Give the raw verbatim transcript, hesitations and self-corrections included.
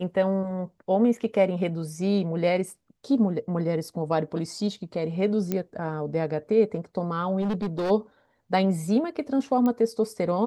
Então, homens que querem reduzir, mulheres que mulhe- mulheres com ovário policístico que querem reduzir a- o D H T, tem que tomar um inibidor da enzima que transforma a testosterona